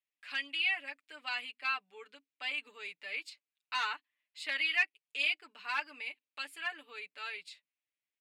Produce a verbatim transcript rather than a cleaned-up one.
खंडीय रक्तवाहिका बुर्द पैघ होइत अछि आ शरीरक एक भाग में पसरल होइत अछि।